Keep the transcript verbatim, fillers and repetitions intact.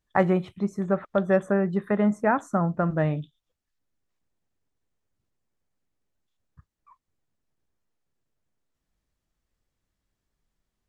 A gente precisa fazer essa diferenciação também.